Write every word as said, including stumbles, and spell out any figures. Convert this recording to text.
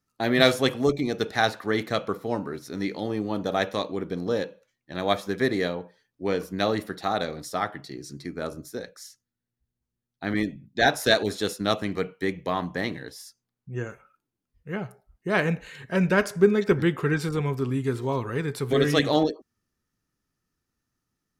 I mean, I was like looking at the past Grey Cup performers, and the only one that I thought would have been lit, and I watched the video, was Nelly Furtado and Socrates in two thousand six. I mean, that set was just nothing but big bomb bangers. Yeah, yeah, yeah, and and that's been like the big criticism of the league as well, right? It's a very... But it's like only